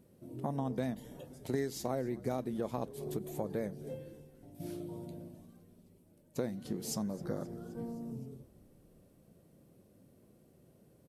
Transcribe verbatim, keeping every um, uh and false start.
Honor them. Place high regard in your heart to, for them. Thank you, Son of God.